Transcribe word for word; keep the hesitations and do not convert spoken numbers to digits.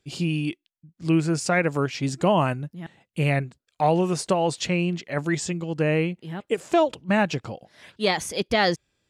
he loses sight of her. She's gone. Yeah. And all of the stalls change every single day. Yep. It felt magical. Yes, it does.